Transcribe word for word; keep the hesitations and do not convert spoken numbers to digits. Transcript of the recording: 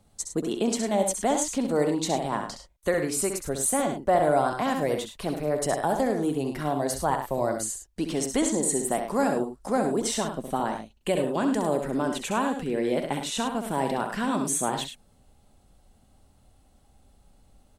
with the Internet's best converting checkout. thirty-six percent better on average compared to other leading commerce platforms. Because businesses that grow, grow with Shopify. Get a one dollar per month trial period at shopify.com slash